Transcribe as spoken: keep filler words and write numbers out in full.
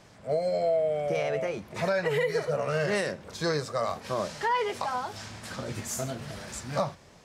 おお。手やめたい。辛いの平気ですからね。強いですから。辛いですか？辛いです。かなり辛いですね。あ、